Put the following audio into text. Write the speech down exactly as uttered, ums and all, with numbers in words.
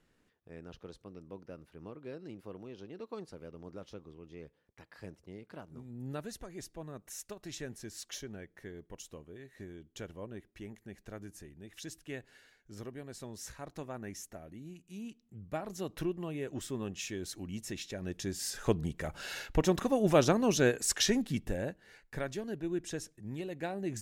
Nasz korespondent Bogdan Frymorgan informuje, że nie do końca wiadomo, dlaczego złodzieje tak chętnie je kradną. Na Wyspach jest ponad sto tysięcy skrzynek pocztowych, czerwonych, pięknych, tradycyjnych. Wszystkie zrobione są z hartowanej stali i bardzo trudno je usunąć z ulicy, ściany czy z chodnika. Początkowo uważano, że skrzynki te kradzione były przez nielegalnych